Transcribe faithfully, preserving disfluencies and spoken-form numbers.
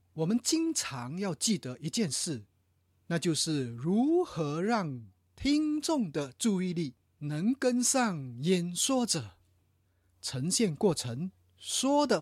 我们经常要记得一件事，那就是如何让听众的注意力能跟上演说者。呈现过程说的